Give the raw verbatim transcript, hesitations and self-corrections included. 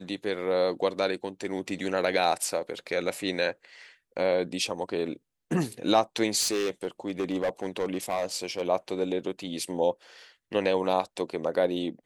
soldi per eh, guardare i contenuti di una ragazza, perché alla fine eh, diciamo che l- l'atto in sé per cui deriva appunto OnlyFans, cioè l'atto dell'erotismo, non è un atto che magari